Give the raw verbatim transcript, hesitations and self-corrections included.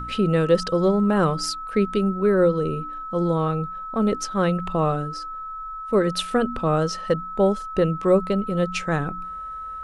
he noticed a little mouse creeping wearily along on its hind paws, for its front paws had both been broken in a trap.